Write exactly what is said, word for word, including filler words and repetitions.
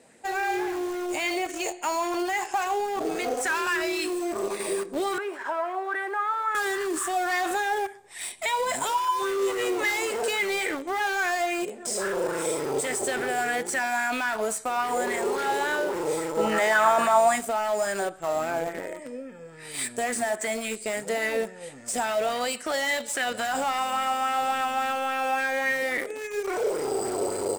And if you only hold me tight, we'll be holding on forever, and we'll only be making it right. Just about the time I was falling in love, now I'm only falling apart. There's nothing you can do, total eclipse of the heart.